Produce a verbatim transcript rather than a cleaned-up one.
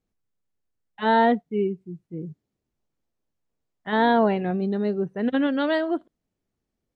Ah, sí, sí, sí. Ah, bueno, a mí no me gusta. No, no, no me gusta.